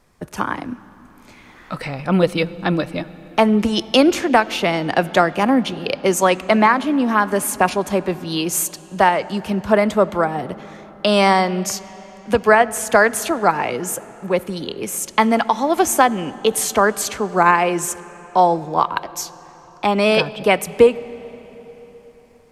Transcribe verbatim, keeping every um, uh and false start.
with time. Okay, I'm with you. I'm with you. And the introduction of dark energy is like, imagine you have this special type of yeast that you can put into a bread, and the bread starts to rise with the yeast, and then all of a sudden it starts to rise a lot, and it gotcha. gets big.